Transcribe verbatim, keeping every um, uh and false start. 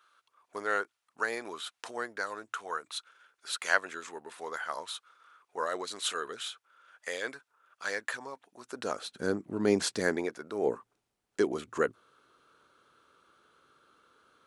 When the rain was pouring down in torrents, the scavengers were before the house where I was in service, and I had come up with the dust and remained standing at the door. It was dreadful.